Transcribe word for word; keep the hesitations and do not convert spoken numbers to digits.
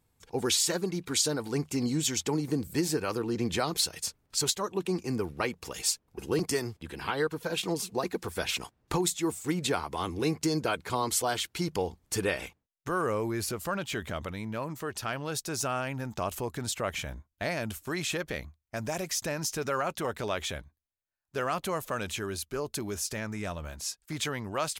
Over seventy percent of LinkedIn users don't even visit other leading job sites. So start looking in the right place. With LinkedIn, you can hire professionals like a professional. Post your free job on linkedin dot com slash people today. Burrow is a furniture company known for timeless design and thoughtful construction, and free shipping, and that extends to their outdoor collection. Their outdoor furniture is built to withstand the elements, featuring rust